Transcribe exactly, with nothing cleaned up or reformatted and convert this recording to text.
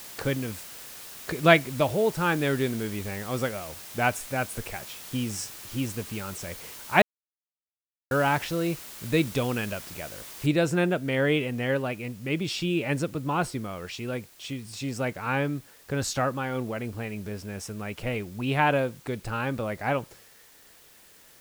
couldn't have, like the whole time they were doing the movie thing, I was like, oh, that's that's the catch. He's he's the fiance. I actually they don't end up together. He doesn't end up married, and they're like, and maybe she ends up with Massimo, or she like she she's like, I'm gonna start my own wedding planning business, and like, hey, we had a good time, but like I don't.